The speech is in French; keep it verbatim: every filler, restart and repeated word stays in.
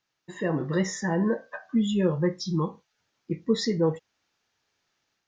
ferme bressane à plusieurs bâtiments et possédant